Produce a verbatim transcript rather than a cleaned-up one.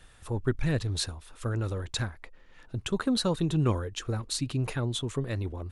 Thor prepared himself for another attack, and took himself into Norwich without seeking counsel from anyone.